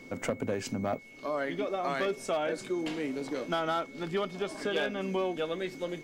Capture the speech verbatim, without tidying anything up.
of trepidation about. All right, you got that on right. both sides. That's cool with me. Let's go. No, no. Do you want to just sit yeah. in and we'll? Yeah, let me let me